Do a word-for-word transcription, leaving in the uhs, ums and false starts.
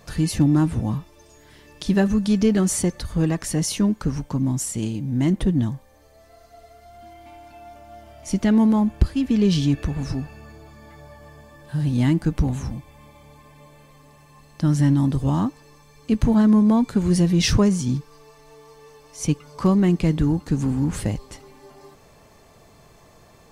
concentrer sur ma voix, qui va vous guider dans cette relaxation que vous commencez maintenant. C'est un moment privilégié pour vous, rien que pour vous, dans un endroit et pour un moment que vous avez choisi. C'est comme un cadeau que vous vous faites.